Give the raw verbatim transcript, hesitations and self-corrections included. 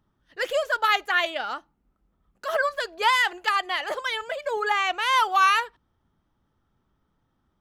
แล้วคิดว่าสบายใจเหรอก็รู้สึกแย่เหมือนกันน่ะแล้วทำไมมันไม่ดูแลแม่วะ